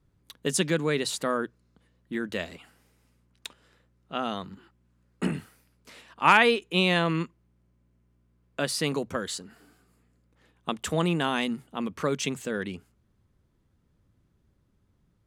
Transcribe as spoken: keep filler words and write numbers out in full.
It's a good way to start your day. Um, I am a single person. I'm twenty-nine. I'm approaching thirty.